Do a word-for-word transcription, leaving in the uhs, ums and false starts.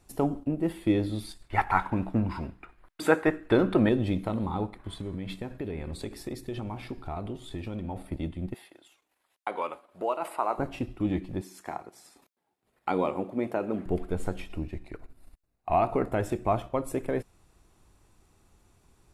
estão indefesos e atacam em conjunto. Não precisa ter tanto medo de entrar numa água que possivelmente tem a piranha, a não ser que você esteja machucado ou seja um animal ferido e indefeso. Agora, bora falar da atitude aqui desses caras. Agora, vamos comentar um pouco dessa atitude aqui, ó. Ao ela cortar esse plástico, pode ser que ela